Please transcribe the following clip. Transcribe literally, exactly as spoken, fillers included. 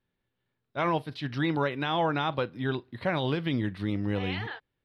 I don't know if it's your dream right now or not, but you're you're kind of living your dream, really. Yeah.